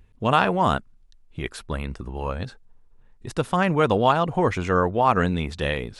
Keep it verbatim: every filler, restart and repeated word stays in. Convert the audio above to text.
"What I want," he explained to the boys, "is to find where the wild horses are watering these days.